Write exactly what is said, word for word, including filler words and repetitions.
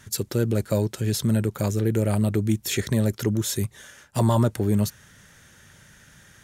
co to je blackout, že jsme nedokázali do rána dobít všechny elektrobusy a máme povinnost.